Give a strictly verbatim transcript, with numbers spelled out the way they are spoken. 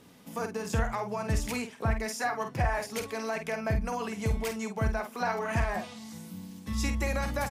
For dessert, I want it sweet like a Sour Patch, looking like a magnolia when you wear that flower hat. She think I'm fast.